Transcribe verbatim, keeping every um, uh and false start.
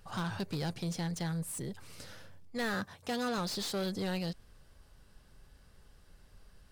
啊，会比较偏向这样子。那刚刚老师说的另外一个